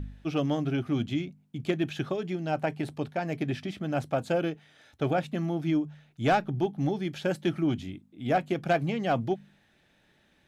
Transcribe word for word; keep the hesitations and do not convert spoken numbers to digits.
dużo mądrych ludzi i kiedy przychodził na takie spotkania, kiedy szliśmy na spacery, to właśnie mówił, jak Bóg mówi przez tych ludzi, jakie pragnienia Bóg